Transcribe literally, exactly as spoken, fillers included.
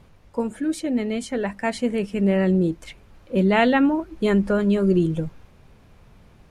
Confluyen en ella las calles de General Mitre, El Álamo y Antonio Grillo.